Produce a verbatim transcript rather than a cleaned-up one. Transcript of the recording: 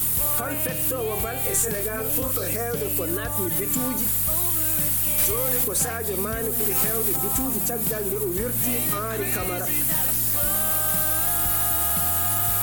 fanfettowo bal e Sénégal ɓurɗo heewde ko natmi bituuji joni ko Sadio Mané ɓuri heewde bituuji caggal nde o wirti Henri Camara